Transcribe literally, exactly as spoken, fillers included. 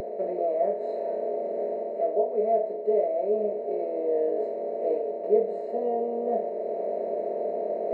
And what we have today is a Gibson